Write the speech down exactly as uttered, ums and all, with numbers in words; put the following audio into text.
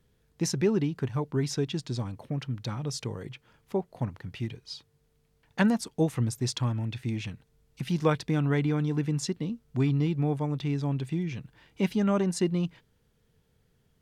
This ability could help researchers design quantum data storage for quantum computers. And that's all from us this time on Diffusion. If you'd like to be on radio and you live in Sydney, we need more volunteers on Diffusion. If you're not in Sydney,